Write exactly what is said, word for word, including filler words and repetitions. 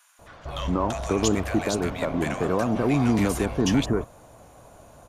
No, todo el hospital está bien, pero anda un niño que hace mucho...